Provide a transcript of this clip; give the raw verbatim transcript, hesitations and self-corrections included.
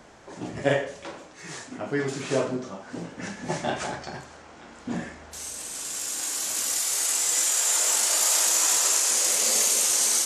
Après vous touchez la poutre.